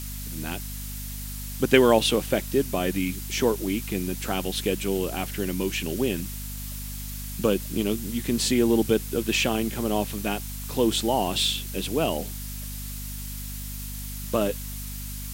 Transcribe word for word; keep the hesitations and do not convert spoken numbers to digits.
in that. But they were also affected by the short week and the travel schedule after an emotional win. But, you know, you can see a little bit of the shine coming off of that close loss as well. But